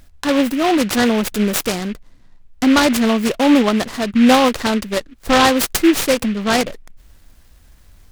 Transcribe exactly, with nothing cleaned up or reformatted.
I was the only journalist in the stand, and my journal the only one that had no account of it, for I was too shaken to write it.